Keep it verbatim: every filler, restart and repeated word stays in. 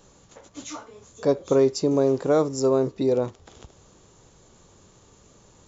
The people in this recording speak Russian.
как пройти майнкрафт за вампира